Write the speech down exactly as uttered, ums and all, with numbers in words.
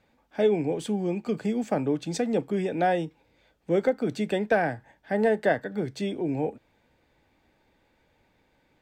hay ủng hộ xu hướng cực hữu phản đối chính sách nhập cư hiện nay, với các cử tri cánh tả hay ngay cả các cử tri ủng hộ.